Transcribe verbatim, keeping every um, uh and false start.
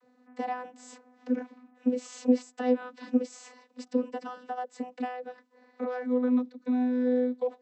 tere, Ants. mis, mis toimub, mis, mis tunded valdavad sind praegu? Praegu olen natukene koht